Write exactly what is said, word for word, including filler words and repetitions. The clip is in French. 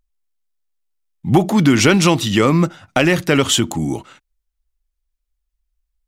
Beaucoup de jeunes gentilshommes allèrent à leur secours.